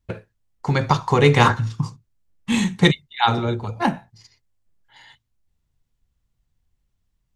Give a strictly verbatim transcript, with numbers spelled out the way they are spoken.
come pacco regalo per inviarlo al qua- eh.